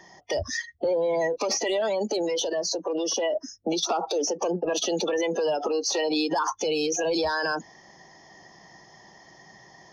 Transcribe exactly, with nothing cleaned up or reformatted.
E posteriormente invece adesso produce di fatto il settanta per cento per esempio della produzione di datteri israeliana.